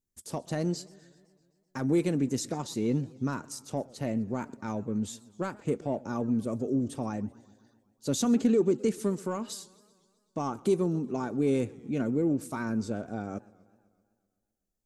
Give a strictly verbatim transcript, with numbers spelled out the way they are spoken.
top tens. And we're going to be discussing Matt's top ten rap albums, rap hip hop albums of all time. So something a little bit different for us, but given like we're, you know, we're all fans uh, uh,